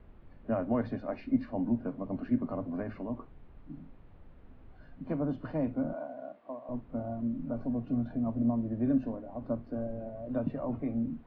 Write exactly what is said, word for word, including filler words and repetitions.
Ja, het mooiste is als je iets van bloed hebt, maar in principe kan het op weefsel ook. Ik heb wel eens begrepen, uh, ook uh, bijvoorbeeld toen het ging over de man die de Willemsorde had, dat, uh, dat je ook in